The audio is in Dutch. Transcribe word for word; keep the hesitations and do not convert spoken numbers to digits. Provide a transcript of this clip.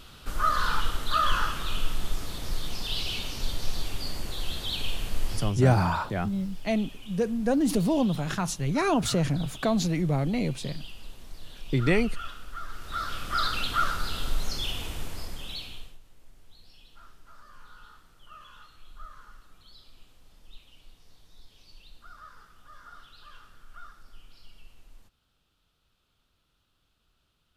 Ja. ja. En de, dan is de volgende vraag, gaat ze er ja op zeggen? Of kan ze er überhaupt nee op zeggen? Ik denk...